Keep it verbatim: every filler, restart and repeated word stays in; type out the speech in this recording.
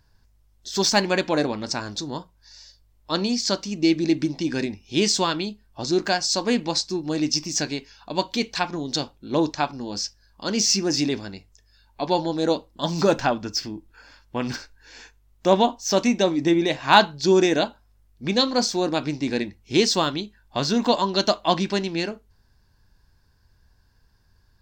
स्वस्थानीबाटै पढेर भन्न चाहन्छु म। अनि सती देवीले बिन्ती गरिन्, हे स्वामी, हजुरका सबै वस्तु मैले जितिसके, अब के थाप्नुहुन्छ लौ थाप्नुहोस्। अनि शिवजीले भने, अब म मेरो अङ्ग थाप्दछु भन्नु। तब सती देवीले हात जोडेर विनम्र स्वरमा बिन्ती गरिन्, हे स्वामी, हजुरको अङ्ग त अघि पनि मेरो